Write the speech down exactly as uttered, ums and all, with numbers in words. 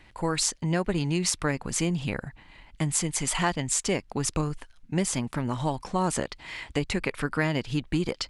Course, nobody knew Sprague was in here, and since his hat and stick was both missing from the hall closet, they took it for granted he'd beat it.